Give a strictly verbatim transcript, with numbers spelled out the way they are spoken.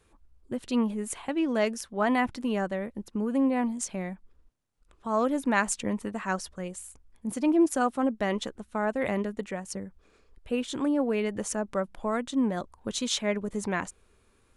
lifting his heavy legs one after the other and smoothing down his hair, followed his master into the house place, and sitting himself on a bench at the farther end of the dresser, patiently awaited the supper of porridge and milk which he shared with his master.